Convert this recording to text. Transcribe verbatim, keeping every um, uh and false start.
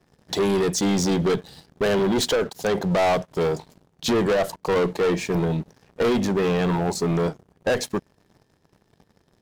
it's easy, but man, when you start to think about the geographical location and age of the animals and the expert